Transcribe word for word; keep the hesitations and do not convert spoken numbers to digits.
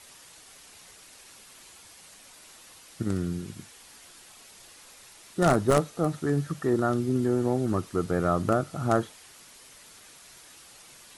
Hmm. Ya Just Dance benim çok eğlendiğim bir oyun olmamakla beraber her